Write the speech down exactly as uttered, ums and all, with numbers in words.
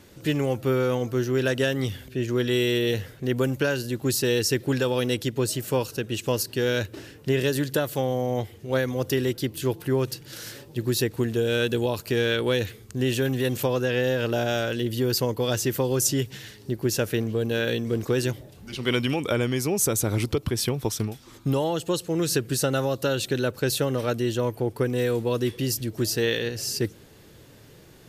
Puis nous, on peut, on peut jouer la gagne, puis jouer les, les bonnes places. Du coup, c'est, c'est cool d'avoir une équipe aussi forte. Et puis, je pense que les résultats font ouais, monter l'équipe toujours plus haute. Du coup, c'est cool de, de voir que ouais, les jeunes viennent fort derrière, là, les vieux sont encore assez forts aussi. Du coup, ça fait une bonne, une bonne cohésion. Des championnats du monde à la maison, ça ne rajoute pas de pression forcément? Non, je pense que pour nous, c'est plus un avantage que de la pression. On aura des gens qu'on connaît au bord des pistes. Du coup, c'est... c'est